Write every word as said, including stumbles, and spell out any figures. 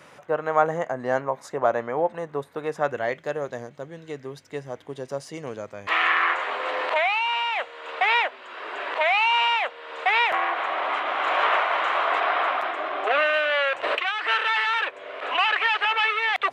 करने वाले हैं अलियान व्लॉग्स के बारे में। वो अपने दोस्तों के साथ राइड कर रहे होते हैं, तभी उनके दोस्त के साथ कुछ ऐसा सीन हो जाता है।